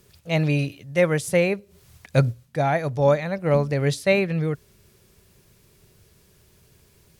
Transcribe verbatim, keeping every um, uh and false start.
and we they were saved. A guy, a boy, and a girl. They were saved, and we were